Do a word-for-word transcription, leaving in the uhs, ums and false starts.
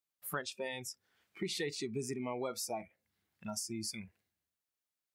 French fans, appreciate you visiting my website, and I'll see you soon.